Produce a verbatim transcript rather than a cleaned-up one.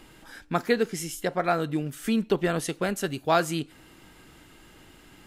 ma credo che si stia parlando di un finto piano sequenza di quasi